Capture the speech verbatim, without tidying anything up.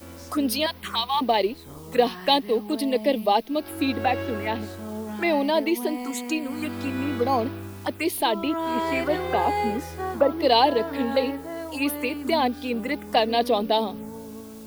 ਖੁੰਝੀਆਂ ਥਾਵਾਂ ਬਾਰੇ ਗ੍ਰਾਹਕਾਂ ਤੋਂ ਕੁਝ ਨਕਾਰਾਤਮਕ ਫੀਡਬੈਕ ਸੁਣਿਆ ਹੈ। ਮੈਂ ਉਹਨਾਂ ਦੀ ਸੰਤੁਸ਼ਟੀ ਨੂੰ ਯਕੀਨੀ ਬਣਾਉਣ ਅਤੇ ਸਾਡੀ ਪੇਸ਼ੇਵਰ ਸਾਖ ਨੂੰ ਬਰਕਰਾਰ ਰੱਖਣ ਲਈ ਇਸ 'ਤੇ ਧਿਆਨ ਕੇਂਦਰਿਤ ਕਰਨਾ ਚਾਹੁੰਦਾ ਹਾਂ।